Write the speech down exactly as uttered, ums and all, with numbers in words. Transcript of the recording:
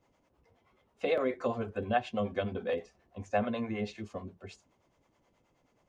Feori covered the national gun debate, examining the issue from the perspective